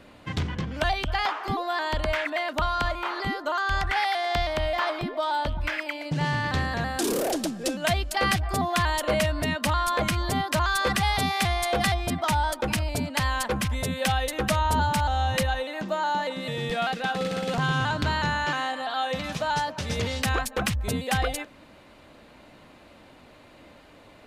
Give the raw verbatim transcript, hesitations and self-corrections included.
लइका कुमारे में भइल घरे आई बकीना लइका कुमारे में भइल घरे आई बकीना कि आई बाई आई बाई अरौ हमार आई बकीना कि आई